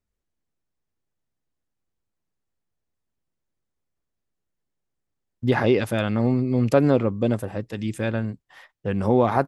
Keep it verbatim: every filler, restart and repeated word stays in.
دي حقيقة فعلا، أنا مم- ممتن لربنا في الحتة دي فعلا، لأن هو حتى